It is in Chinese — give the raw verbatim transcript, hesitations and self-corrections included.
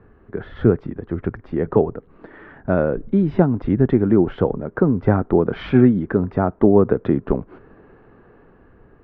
这个设计的，就是这个结构的。呃，意象集的这个六首呢，更加多的诗意，更加多的这种